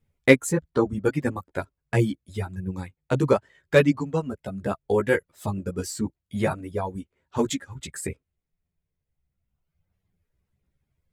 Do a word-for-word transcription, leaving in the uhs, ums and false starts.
Accept ꯇꯧꯕꯤꯕꯒꯤꯗꯃꯛꯇ ꯑꯩ ꯌꯥꯝꯅ ꯅꯨꯡꯉꯥꯏ ꯑꯗꯨꯒ ꯀꯔꯤꯒꯨꯝꯕ ꯃꯇꯝꯗ ꯑꯣꯔꯗꯔ ꯐꯪꯗꯕꯁꯨ ꯌꯥꯝꯅ ꯌꯥꯎꯏ ꯍꯧꯖꯤꯛ ꯍꯧꯖꯤꯛꯁꯦ꯫